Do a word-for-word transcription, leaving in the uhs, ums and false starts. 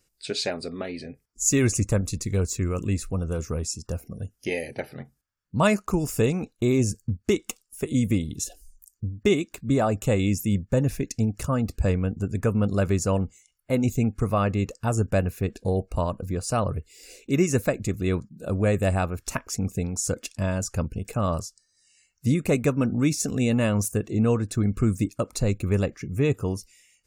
It just sounds amazing. Seriously tempted to go to at least one of those races, definitely. Yeah, definitely. My cool thing is B I C for E Vs. B I C, B I K, is the benefit in kind payment that the government levies on anything provided as a benefit or part of your salary. It is effectively a, a way they have of taxing things such as company cars. The U K government recently announced that in order to improve the uptake of electric vehicles,